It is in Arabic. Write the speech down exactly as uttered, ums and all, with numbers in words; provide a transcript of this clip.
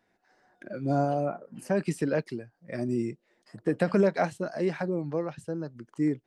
ما فاكس الأكلة، يعني ت تاكل لك أحسن أي حاجة من برّه أحسن لك بكتير